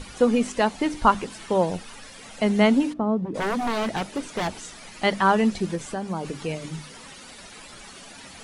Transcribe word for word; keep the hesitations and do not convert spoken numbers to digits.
so he stuffed his pockets full, and then he followed the old man up the steps and out into the sunlight again.